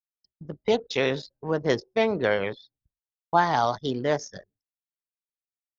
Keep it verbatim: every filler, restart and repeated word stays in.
the pictures with his fingers while he listened.